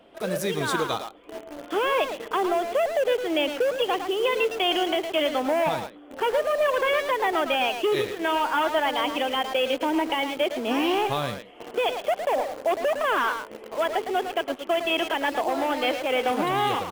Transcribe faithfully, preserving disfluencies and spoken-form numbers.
ね、随分後ろが。はい、あのちょっとですね、空気がひんやりしているんですけれども、はい、風もね穏やかなので休日の青空が広がっている、そんな感じですね。はい、でちょっと音が私の近く聞こえているかなと思うんですけれども、